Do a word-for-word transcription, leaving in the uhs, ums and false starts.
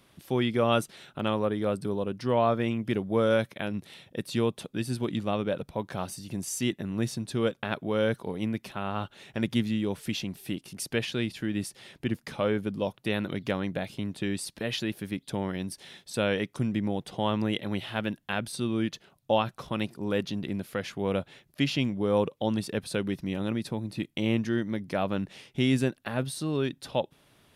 for you guys. I know a lot of you guys do a lot of driving, bit of work, and it's your t- this is what you love about the podcast, is you can sit and listen to it at work or in the car, and it gives you your fishing fix, especially through this bit of COVID lockdown that we're going back into, especially for Victorians. So it couldn't be more timely, and we have an absolute iconic legend in the freshwater fishing world on this episode with me. I'm going to be talking to Andrew McGovern. He is an absolute top